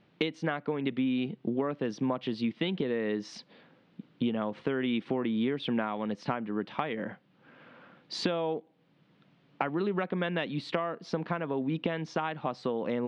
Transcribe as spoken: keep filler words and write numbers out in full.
it's not going to be worth as much as you think it is, you know, thirty, forty years from now when it's time to retire. So I really recommend that you start some kind of a weekend side hustle and